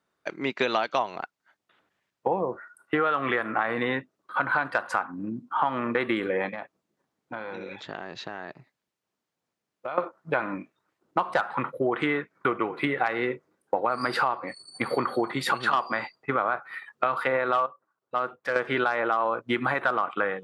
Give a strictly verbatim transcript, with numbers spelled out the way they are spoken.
มีเกินร้อยกล่องอ่ะโอ้พี่ว่าโรงเรียนไอ้นี้ค่อนข้างจัดสรรห้องได้ดีเลยเนี่ยเออใช่ใช่แล้วอย่างนอกจากคุณครูที่ดุๆที่ไอ้บอกว่าไม่ชอบเนี่ยมีคุณครูที่ชอบชอบไหมที่แบบว่าโอเคเราเราเจอทีไรเรายิ้มให้ตลอดเลย